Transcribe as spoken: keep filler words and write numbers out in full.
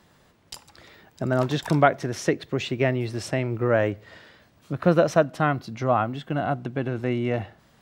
And then I'll just come back to the six brush again, use the same grey. Because that's had time to dry, I'm just going to add the bit of the uh,